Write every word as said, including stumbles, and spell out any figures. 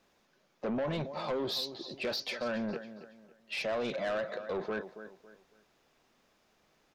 The Morning Post just turned Shelly Eric over.